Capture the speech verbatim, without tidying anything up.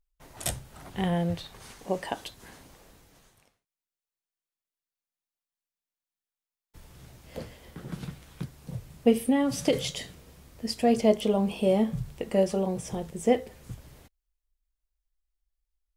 and we'll cut. We've now stitched the straight edge along here that goes alongside the zip.